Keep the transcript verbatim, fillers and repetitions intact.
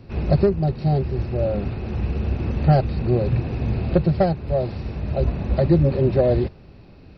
I think my chances were perhaps good, but the fact was I, I didn't enjoy it.